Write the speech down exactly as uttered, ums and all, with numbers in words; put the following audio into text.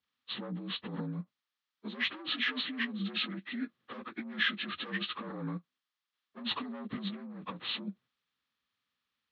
Слабые стороны. За что он сейчас лежит здесь у реки, так и не ощутив тяжесть короны? Он скрывал презрение к отцу.